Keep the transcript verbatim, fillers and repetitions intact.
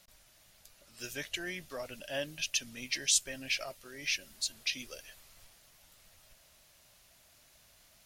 The victory brought an end to major Spanish operations in Chile.